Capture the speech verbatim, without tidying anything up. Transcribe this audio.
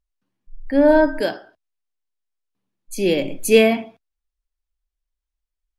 哥哥姐姐